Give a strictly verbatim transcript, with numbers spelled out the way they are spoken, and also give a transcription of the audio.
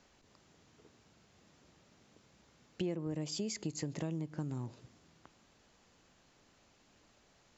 первый российский центральный канал